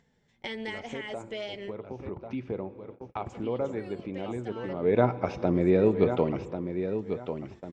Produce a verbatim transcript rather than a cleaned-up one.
La seta, o cuerpo fructífero, aflora desde finales de primavera hasta mediados de otoño. Hasta mediados de otoño.